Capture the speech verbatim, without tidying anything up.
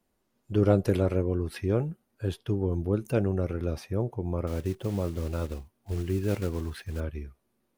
Durante la Revolución, estuvo envuelta en una relación con Margarito Maldonado, un líder revolucionario.